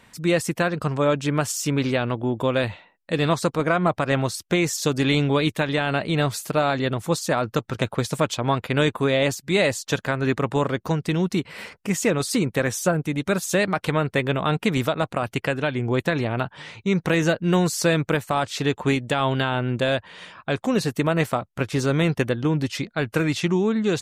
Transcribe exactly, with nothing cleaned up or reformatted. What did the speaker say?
S B S Italian con voi oggi Massimiliano Gugole e nel nostro programma parliamo spesso di lingua italiana in Australia, non fosse altro perché questo facciamo anche noi qui a S B S, cercando di proporre contenuti che siano sì interessanti di per sé, ma che mantengano anche viva la pratica della lingua italiana, impresa non sempre facile qui Down Under. Alcune settimane fa, precisamente dall'undici al tredici luglio,